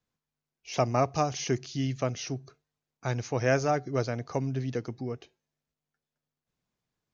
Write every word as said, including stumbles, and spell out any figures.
Shamarpa Chökyi Wangchuk, eine Vorhersage über seine kommende Wiedergeburt.